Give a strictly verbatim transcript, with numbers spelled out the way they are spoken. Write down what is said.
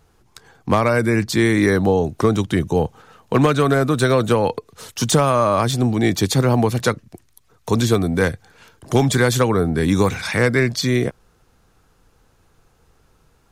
말아야 될지, 예, 뭐, 그런 적도 있고, 얼마 전에도 제가 저, 주차하시는 분이 제 차를 한번 살짝 건드셨는데, 보험 처리 하시라고 그랬는데, 이걸 해야 될지,